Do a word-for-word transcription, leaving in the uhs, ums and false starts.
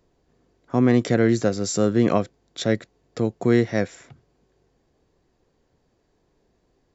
How Many Calories Does A Serving of Chai Tow Kuay Have